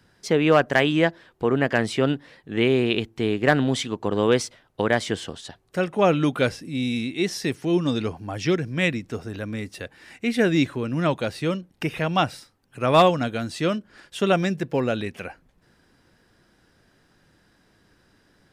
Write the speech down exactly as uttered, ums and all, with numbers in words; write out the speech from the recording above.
se vio atraída por una canción de este gran músico cordobés Horacio Sosa. Tal cual, Lucas, y ese fue uno de los mayores méritos de La Mecha. Ella dijo en una ocasión que jamás grababa una canción solamente por la letra.